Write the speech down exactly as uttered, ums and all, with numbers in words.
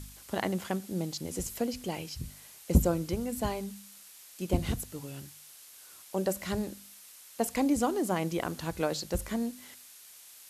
von einem fremden Menschen. Es ist völlig gleich. Es sollen Dinge sein, die dein Herz berühren. Und das kann, das kann die Sonne sein, die am Tag leuchtet. Das kann